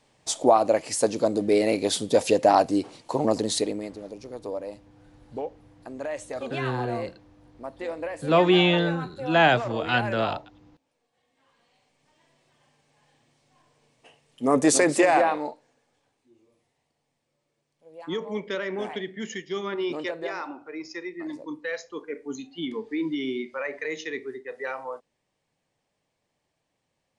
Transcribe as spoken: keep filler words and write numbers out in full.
squadra che sta giocando bene, che sono tutti affiatati, con un altro inserimento, un altro giocatore, boh, andresti a rovinare. Matteo, andresti Loving a left and no. Non ti non sentiamo. Io punterei molto eh. di più sui giovani non che abbiamo, abbiamo per inserirli nel contesto che è positivo, quindi farai crescere quelli che abbiamo.